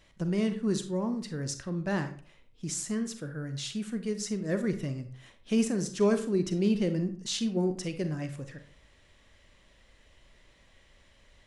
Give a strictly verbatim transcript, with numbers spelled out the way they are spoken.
The man who has wronged her has come back. He sends for her, and she forgives him everything and hastens joyfully to meet him, and she won't take a knife with her.